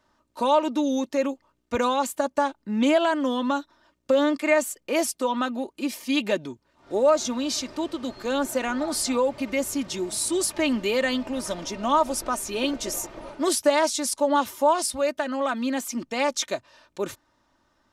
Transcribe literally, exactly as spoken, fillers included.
colo do útero, próstata, melanoma, pâncreas, estômago e fígado. Hoje, o Instituto do Câncer anunciou que decidiu suspender a inclusão de novos pacientes nos testes com a fosfoetanolamina sintética por